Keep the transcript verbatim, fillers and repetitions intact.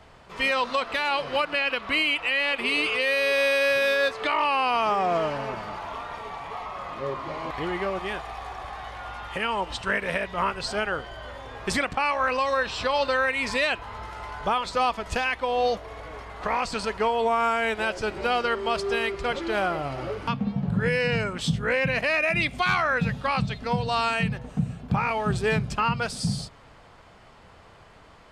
Field, look out, one man to beat, and he is gone. Here we go again. Helm straight ahead behind the center. He's going to power and lower his shoulder, and he's in. Bounced off a tackle, crosses the goal line. That's another Mustang touchdown. Grew straight ahead, and he fires across the goal line. Powers in, Thomas.